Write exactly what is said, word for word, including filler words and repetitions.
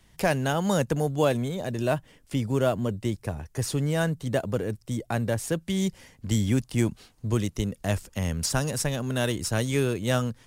Kan nama temu bual ni adalah Figura Merdeka. Kesunyian tidak bererti anda sepi di YouTube Bulletin F M. Sangat-sangat menarik. Saya yang